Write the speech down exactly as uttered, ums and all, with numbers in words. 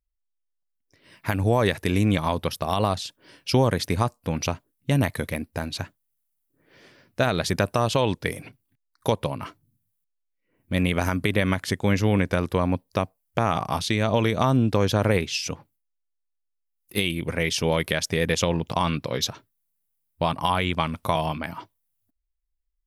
Hän huojahti linja-autosta alas, suoristi hattunsa ja näkökenttänsä. Täällä sitä taas oltiin. Kotona. Meni vähän pidemmäksi kuin suunniteltua, mutta pääasia oli antoisa reissu. Ei reissu oikeasti edes ollut antoisa, vaan aivan kaamea.